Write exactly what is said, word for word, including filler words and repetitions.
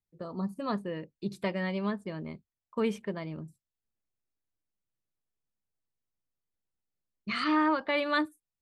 とますます行きたくなりますよね。恋しくなります。いやー、わかります。